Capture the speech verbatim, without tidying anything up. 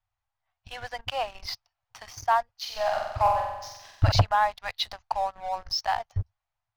He was engaged to Sanchia of Provence, but she married Richard of Cornwall instead.